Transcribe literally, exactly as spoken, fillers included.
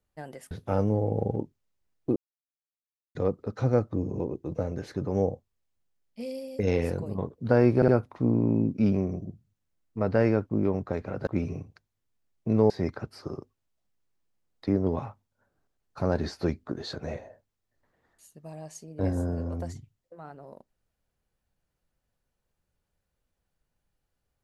なんですか？あの、だ科学なんですけども、えー、すごい。えーの大学院、まあ、大学よんかいから大学院の生活っていうのはかなりストイックでしたね。素晴らしいうーです。私、ん。今、あの、